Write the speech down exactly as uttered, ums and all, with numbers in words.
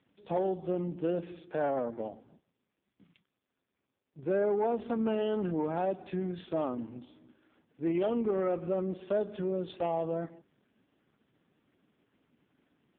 told them this parable. There was a man who had two sons. The younger of them said to his father,